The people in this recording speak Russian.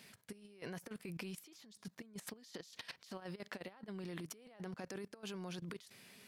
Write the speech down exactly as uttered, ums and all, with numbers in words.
ты настолько эгоистичен, что ты не слышишь человека рядом или людей рядом, которые тоже, может быть,